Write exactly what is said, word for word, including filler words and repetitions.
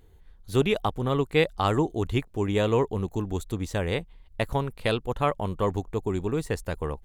যদি আপোনালোকে আৰু অধিক পৰিয়ালৰ অনুকূল বস্তু বিচাৰে, এখন খেলপথাৰ অন্তৰ্ভুক্ত কৰিবলৈ চেষ্টা কৰক।